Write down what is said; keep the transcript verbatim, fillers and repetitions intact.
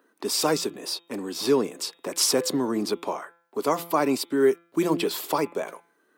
decisiveness, and resilience that sets Marines apart. With our fighting spirit, we don't just fight battle.